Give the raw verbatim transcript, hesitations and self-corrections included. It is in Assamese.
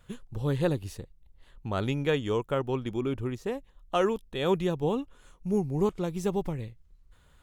ভয়হে লাগিছে! মালিঙ্গাই ইয়ৰ্কাৰ বল দিবলৈ ধৰিছে আৰু তেওঁ দিয়া বল মোৰ মূৰত লাগি যাব পাৰে।